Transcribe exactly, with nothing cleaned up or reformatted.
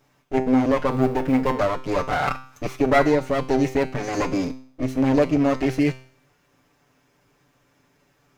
फिर महिला का भूत देखने का दावा किया था। इसके बाद यह अफवाह तेजी से फैलने लगी। इस महिला की मौत इसी